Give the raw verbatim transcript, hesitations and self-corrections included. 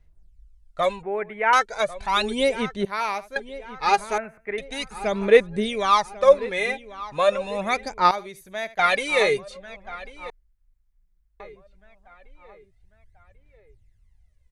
कंबोडियाक स्थानीय इतिहास आ संस्कृतिक समृद्धि वास्तवमे मनमोहक आ विस्मयकारी अछि।